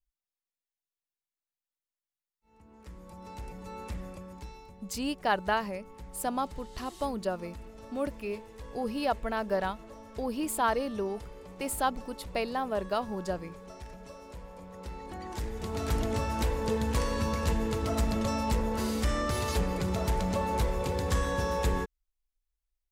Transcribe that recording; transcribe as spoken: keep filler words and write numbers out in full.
ਜੀਅ ਕਰਦਾ ਹੈ ਸਮਾਂ ਪੁੱਠਾ ਭਉਂ ਜਾਵੇ, ਮੁੜ ਕੇ ਉਹੀ ਆਪਣਾ ਗਰਾਂ, ਉਹੀ ਸਾਰੇ ਲੋਕ ਤੇ ਸਭ ਕੁੱਝ ਪਹਿਲਾਂ ਵਰਗਾ ਹੋ ਜਾਵੇ.